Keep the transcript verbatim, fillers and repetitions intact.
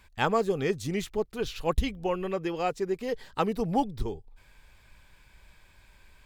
অ্যামাজনে জিনিসপত্রের সঠিক বর্ণনা দেওয়া আছে দেখে আমি তো মুগ্ধ!